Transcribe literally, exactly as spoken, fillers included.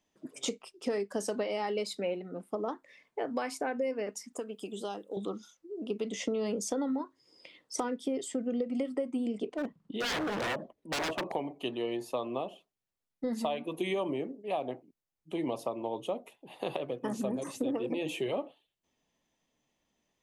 küçük köy, kasabaya yerleşmeyelim mi falan. Ya başlarda evet tabii ki güzel olur gibi düşünüyor insan ama sanki sürdürülebilir de değil gibi. Yani ya, bana çok komik geliyor insanlar. Hı-hı. Saygı duyuyor muyum? Yani duymasan ne olacak? Evet, insanlar istediğini yaşıyor.